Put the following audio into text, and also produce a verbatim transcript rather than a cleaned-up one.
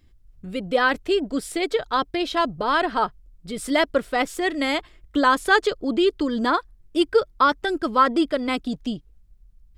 विद्यार्थी गुस्से च आपे शा बाह्‌र हा जिसलै प्रोफैस्सर ने क्लासा च उ'दी तुलना इक आतंकवादी कन्नै कीती।